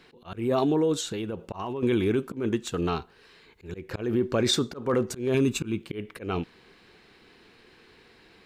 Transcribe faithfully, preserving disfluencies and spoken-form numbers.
அறியாமலோ செய்த பாவங்கள் இருக்கும் என்று சொன்னால் எங்களை கழுவி பரிசுத்தப்படுத்துங்கன்னு சொல்லி கேட்க நாம்